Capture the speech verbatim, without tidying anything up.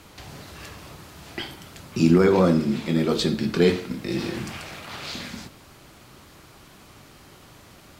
Y luego en, en el ochenta y tres, eh,